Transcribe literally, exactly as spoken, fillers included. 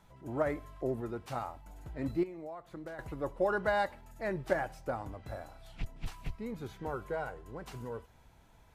right over the top. And Dean walks him back to the quarterback and bats down the pass. Dean's a smart guy. Went to North